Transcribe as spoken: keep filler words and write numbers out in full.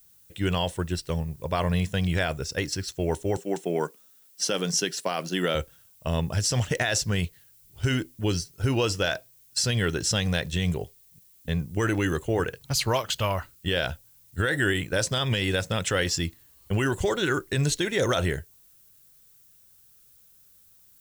you an offer just on about on anything you have. That's eight six four, four four four, seven six five zero. Um, I had somebody ask me who was who was that singer that sang that jingle, and where did we record it? That's Rockstar. Yeah, Gregory. That's not me. That's not Tracy. And we recorded it in the studio right here.